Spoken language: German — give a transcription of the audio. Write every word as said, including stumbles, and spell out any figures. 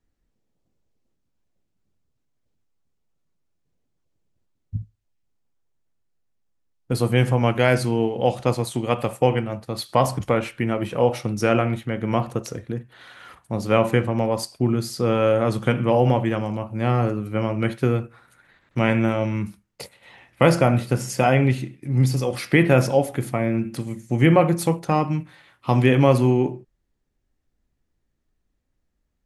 Ist auf jeden Fall mal geil, so auch das, was du gerade davor genannt hast. Basketball spielen habe ich auch schon sehr lange nicht mehr gemacht, tatsächlich. Und es wäre auf jeden Fall mal was Cooles, äh, also könnten wir auch mal wieder mal machen, ja, also wenn man möchte. Ich meine, ähm, ich weiß gar nicht, das ist ja eigentlich, mir ist das auch später erst aufgefallen, so, wo wir mal gezockt haben, haben wir immer so